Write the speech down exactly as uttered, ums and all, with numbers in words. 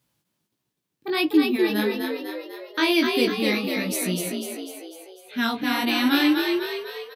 And I can, and I hear, can them. hear them. I have I good have hearing from sea. How bad am I?